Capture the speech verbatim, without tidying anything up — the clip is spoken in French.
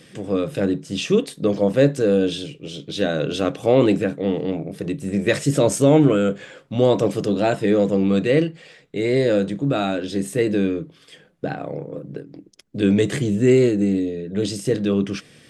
pour euh, faire des petits shoots. Donc en fait, euh, j- j- j'a- j'apprends, on, exer- on, on- on fait des petits exercices ensemble, euh, moi en tant que photographe et eux en tant que modèle. Et euh, du coup, bah, j'essaye de, bah, on- de, de maîtriser des logiciels de retouche